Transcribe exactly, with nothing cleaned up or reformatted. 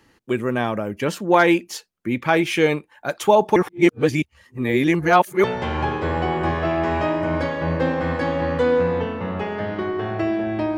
with Ronaldo. Just wait, be patient. At twelve point three, busy in the healing valve.